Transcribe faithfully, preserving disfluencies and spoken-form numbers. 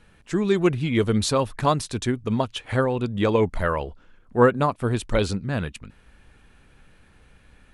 Truly would he of himself constitute the much-heralded Yellow Peril, were it not for his present management.